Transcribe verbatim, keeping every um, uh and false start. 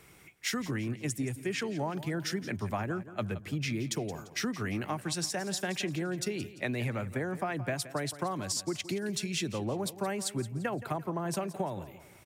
TruGreen is the official lawn care treatment provider of the P G A Tour. TruGreen offers a satisfaction guarantee, and they have a verified best price promise, which guarantees you the lowest price with no compromise on quality.